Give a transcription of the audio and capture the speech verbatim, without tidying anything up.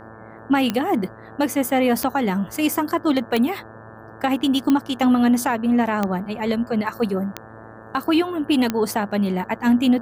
My God, magseseryoso ka lang sa isang katulad pa niya. Kahit hindi ko makitang mga nasabing larawan ay alam ko na ako yon. Ako yung pinag-uusapan nila at ang tinutulungan